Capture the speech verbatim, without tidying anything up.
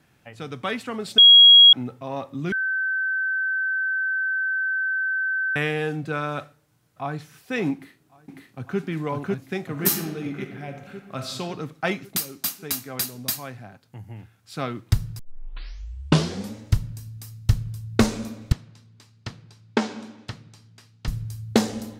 So the bass drum and snare are loose. And uh, I think, I could be wrong, I could think originally it had a sort of eighth note thing going on the hi-hat. Mm-hmm. So.